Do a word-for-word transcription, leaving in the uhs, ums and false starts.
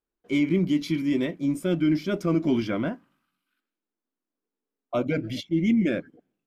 evrim geçirdiğine, insana dönüşüne tanık olacağım he. Aga bir şey diyeyim mi?